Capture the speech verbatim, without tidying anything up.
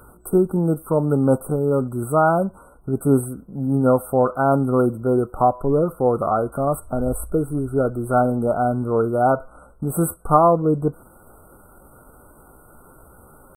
taking it from the material design, which is, you know, for Android very popular for the icons, and especially if you are designing an Android app, this is probably the